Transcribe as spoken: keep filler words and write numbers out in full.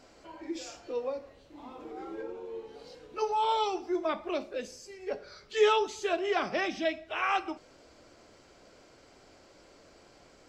Estou aqui. Não houve uma profecia que eu seria rejeitado.